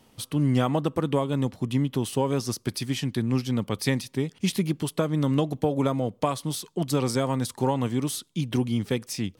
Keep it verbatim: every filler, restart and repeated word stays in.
няма да предлага необходимите условия за специфичните нужди на пациентите и ще ги постави на много по-голяма опасност от заразяване с коронавирус и други инфекции.